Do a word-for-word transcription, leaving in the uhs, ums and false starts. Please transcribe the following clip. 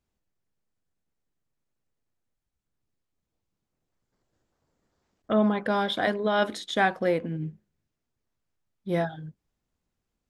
Oh my gosh, I loved Jack Layton. Yeah.